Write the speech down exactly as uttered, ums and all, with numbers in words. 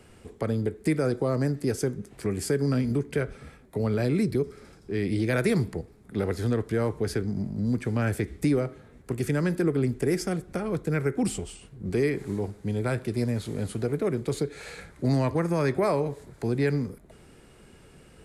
para invertir adecuadamente y hacer florecer una industria como la del litio eh, y llegar a tiempo. La participación de los privados puede ser mucho más efectiva porque finalmente lo que le interesa al Estado es tener recursos de los minerales que tiene en su, en su territorio. Entonces, unos acuerdos adecuados podrían